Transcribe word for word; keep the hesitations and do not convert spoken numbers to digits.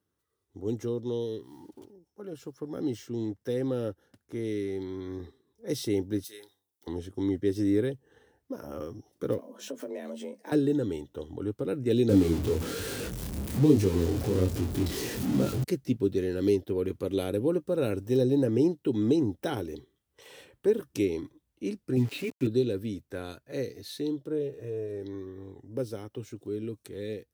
Buongiorno, voglio soffermarmi su un tema che mm, è semplice, come, si- come mi piace dire, ma però soffermiamoci. Allenamento, voglio parlare di allenamento. Buongiorno ancora a tutti. Ma che tipo di allenamento voglio parlare? Voglio parlare dell'allenamento mentale, perché il principio della vita è sempre ehm, basato su quello che è